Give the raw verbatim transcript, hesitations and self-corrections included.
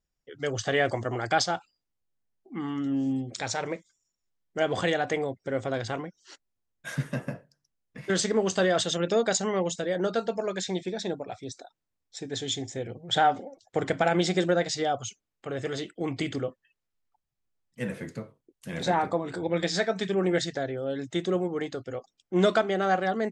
Me gustaría comprarme una casa, mm, casarme. La mujer ya la tengo, pero me falta casarme. Pero sí que me gustaría, o sea, sobre todo casarme me gustaría, no tanto por lo que significa, sino por la fiesta, si te soy sincero. O sea, porque para mí sí que es verdad que sería, pues, por decirlo así, un título. En efecto, en O sea, efecto. como el, que- como el que se saca un título universitario, el título muy bonito, pero no cambia nada realmente.